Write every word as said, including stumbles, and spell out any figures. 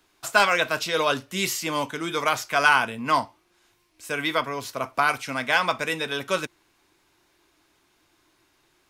Bastava il grattacielo altissimo che lui dovrà scalare, no. Serviva proprio strapparci una gamba per rendere le cose